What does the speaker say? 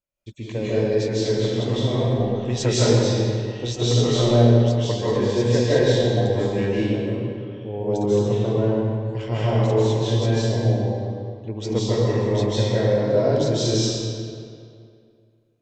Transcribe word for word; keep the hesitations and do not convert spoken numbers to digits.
Significa de esa persona o piensas, pues esta persona, pues por lo que se dedica es como tendería, ¿no? O esta persona, ajá, o esta persona es como, le gusta cualquier música, tal, entonces